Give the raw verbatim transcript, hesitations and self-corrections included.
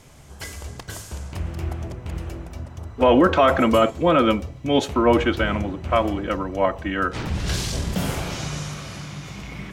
Well, we're talking about one of the most ferocious animals that probably ever walked the earth.